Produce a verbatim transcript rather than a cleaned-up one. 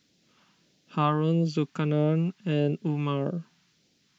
Haron, Zulkarnain, and Umar.